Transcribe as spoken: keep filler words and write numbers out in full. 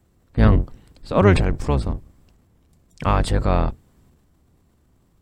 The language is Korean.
그냥 썰을 잘 풀어서. 아 제가